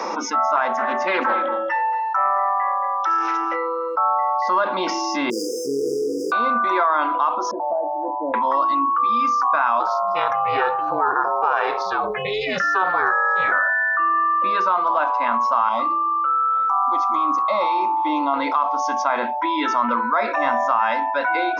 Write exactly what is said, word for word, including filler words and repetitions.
opposite sides of the table. So let me see. A and B are on opposite sides of the table, and B's spouse can't be at four or five, so B is somewhere here. B is on the left-hand side, which means A, being on the opposite side of B, is on the right-hand side, but A